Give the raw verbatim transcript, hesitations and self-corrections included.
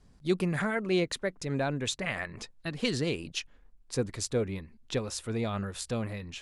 "You can hardly expect him to understand, at his age," said the custodian, jealous for the honor of Stonehenge.